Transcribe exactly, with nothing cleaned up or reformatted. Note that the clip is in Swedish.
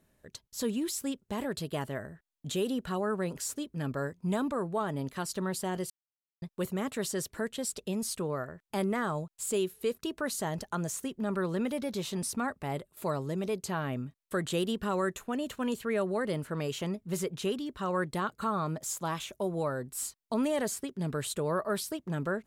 so you sleep better together. J D Power ranks Sleep Number number one in customer satisfaction with mattresses purchased in-store. And now, save fifty percent on the Sleep Number Limited Edition Smart Bed for a limited time. For J D Power twenty twenty-three award information, visit j d power dot com slash awards. Only at a Sleep Number store or sleep number